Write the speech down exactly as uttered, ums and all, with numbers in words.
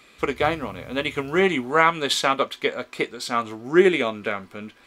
put a gainer on it, and then you can really ram this sound up to get a kit that sounds really undampened